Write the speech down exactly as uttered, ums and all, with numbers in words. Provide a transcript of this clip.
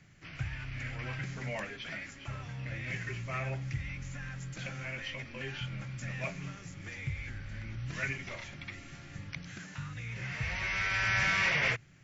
And we're looking for more of these things. So, a Maker's bottle, set that at some place, and a button, ready to go.